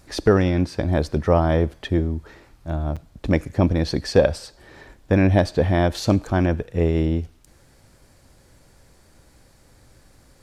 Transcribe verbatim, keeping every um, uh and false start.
experience and has the drive to, uh, to make the company a success, then it has to have some kind of a